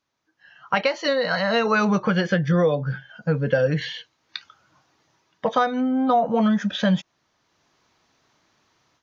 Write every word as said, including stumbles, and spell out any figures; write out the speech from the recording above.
I guess it, it will because it's a drug overdose, but I'm not one hundred percent sure.